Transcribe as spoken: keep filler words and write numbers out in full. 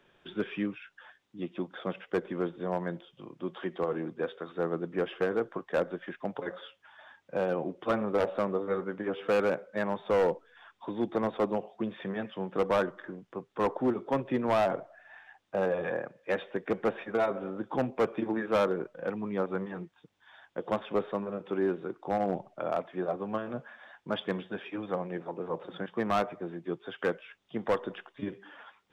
desafios e aquilo que são as perspectivas de desenvolvimento do, do território desta reserva da biosfera, porque há desafios complexos. Uh, o plano de ação da reserva da biosfera é não só, resulta não só de um reconhecimento, um trabalho que procura continuar uh, esta capacidade de compatibilizar harmoniosamente a conservação da natureza com a atividade humana, mas temos desafios ao nível das alterações climáticas e de outros aspectos que importa discutir